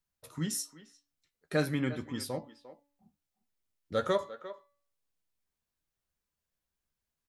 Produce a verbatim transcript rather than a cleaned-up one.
cuisse, quinze minutes de cuisson. D'accord?